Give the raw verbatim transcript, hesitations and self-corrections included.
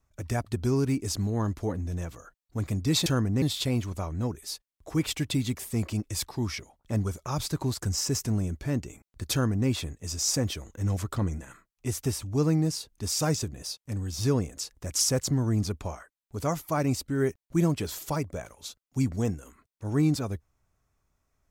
Adaptability is more important than ever. When conditions terminations change without notice, quick strategic thinking is crucial. And with obstacles consistently impending, determination is essential in overcoming them. It's this willingness, decisiveness, and resilience that sets Marines apart. With our fighting spirit, we don't just fight battles, we win them. Marines are the